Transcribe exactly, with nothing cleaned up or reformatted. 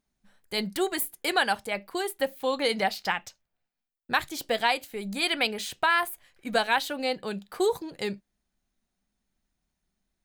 Denn du bist immer noch der coolste Vogel in der Stadt. Mach dich bereit für jede Menge Spaß, Überraschungen und Kuchen im